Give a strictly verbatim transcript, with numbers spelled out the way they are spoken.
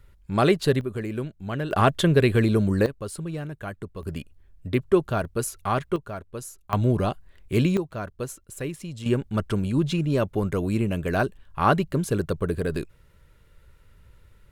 மலைச்சரிவுகளிலும், மணல் ஆற்றங்கரைகளிலும் உள்ள பசுமையான காட்டுப்பகுதி Dipterocarpus, Artocarpus, Amoora, Elaeocarpus, Syzygium மற்றும் யூஜீனியா போன்ற உயிரினங்களால் ஆதிக்கம் செலுத்தப்படுகிறது.